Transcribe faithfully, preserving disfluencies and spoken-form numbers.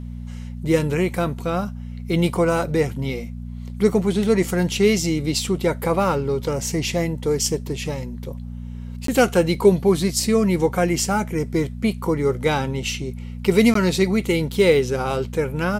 di André Camprat e Nicolas Bernier, due compositori francesi vissuti a cavallo tra Seicento e Settecento. Si tratta di composizioni vocali sacre per piccoli organici che venivano eseguite in chiesa, alternate